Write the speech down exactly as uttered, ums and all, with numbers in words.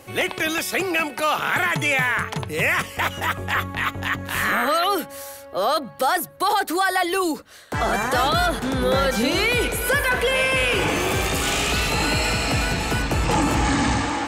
Little Singham को हरा दिया। अब बस बहुत हुआ लल्लू। आता मुझे